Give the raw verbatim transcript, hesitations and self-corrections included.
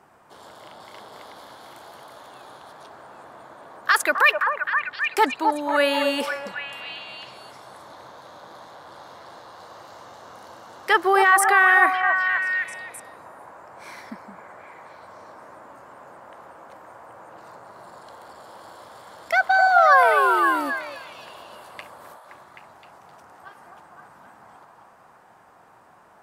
Oscar, break! Good boy! Good boy, Oscar! Good boy!